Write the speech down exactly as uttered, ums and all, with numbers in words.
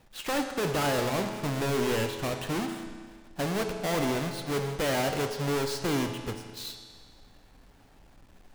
Strike the dialogue from Molière's Tartuffe, and what audience would bear its mere stage business?